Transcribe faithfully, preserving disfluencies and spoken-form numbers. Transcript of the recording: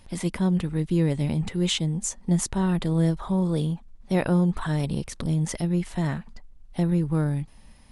as they come to revere their intuitions and aspire to live holy. Their own piety explains every fact, every word.